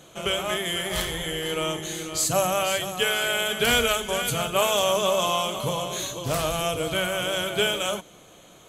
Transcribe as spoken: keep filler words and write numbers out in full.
بمیرم سنگ دلم و طلا کن درد دلم